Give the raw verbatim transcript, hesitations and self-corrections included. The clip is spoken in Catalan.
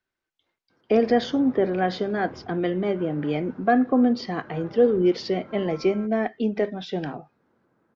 Els assumptes relacionats amb el medi ambient van començar a introduir-se en l'agenda internacional.